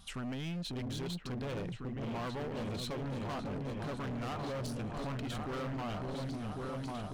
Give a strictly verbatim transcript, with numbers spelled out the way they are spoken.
remains exist today, a marvel of the southern continent, covering not less than twenty square miles.